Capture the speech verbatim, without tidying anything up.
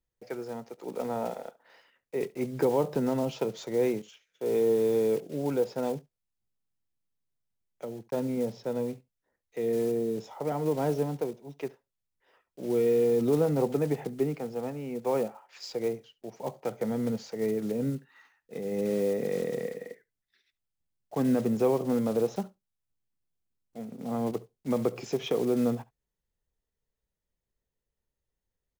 كده زي ما أنت تقول أنا آآ اتجبرت إن أنا أشرب سجاير في أولى ثانوي أو تانية ثانوي، آآ صحابي عملوا معايا زي ما أنت بتقول كده، ولولا إن ربنا بيحبني كان زماني ضايع في السجاير وفي أكتر كمان من السجاير، لإن آآ كنا بنزوغ من المدرسة. أنا ما بات ما باتكسفش أقول إن أنا